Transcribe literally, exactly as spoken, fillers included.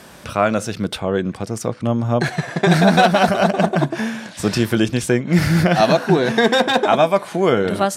prahlen, dass ich mit Tori einen Podcast aufgenommen habe. So tief will ich nicht sinken. Aber cool. Aber war cool. Du warst